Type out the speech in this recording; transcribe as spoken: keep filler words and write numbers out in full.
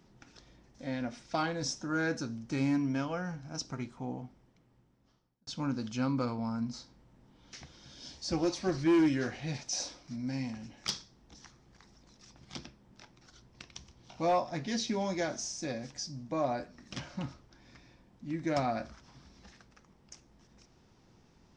And a Finest Threads of Dan Miller. That's pretty cool. It's one of the jumbo ones. So let's review your hits. Man. Well, I guess you only got six, but you got